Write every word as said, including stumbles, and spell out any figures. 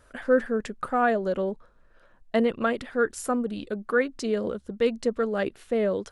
hurt her to cry a little, and it might hurt somebody a great deal if the Big Dipper light failed.